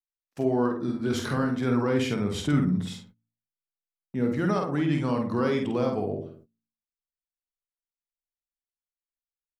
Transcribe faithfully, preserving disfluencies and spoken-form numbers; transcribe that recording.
for this current generation of students. You know, if you're not reading on grade level,